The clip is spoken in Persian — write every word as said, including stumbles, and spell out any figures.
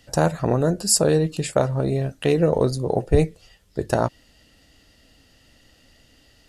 قطر همانند سایر کشورهای غیر عضو اوپک به تعهد